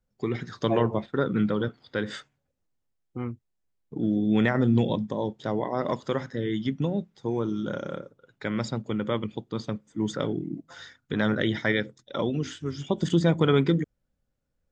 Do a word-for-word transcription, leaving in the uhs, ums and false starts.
كل واحد يختار له ايوه. أربع فرق من دوريات مختلفة، مم. ونعمل نقط بقى وبتاع، وأكتر واحد هيجيب نقط هو ال كان مثلا كنا بقى بنحط مثلا فلوس، أو بنعمل أي حاجة، أو مش مش بنحط فلوس، يعني كنا بنجيب